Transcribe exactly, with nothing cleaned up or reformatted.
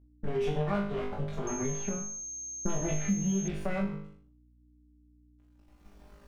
Le général de la contre-révolution aurait fusillé des femmes.